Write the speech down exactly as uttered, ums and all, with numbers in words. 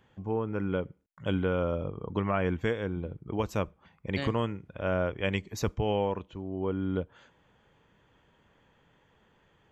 بون ال ال قول معي الفي الواتساب يعني يكونون آه يعني سبورت وال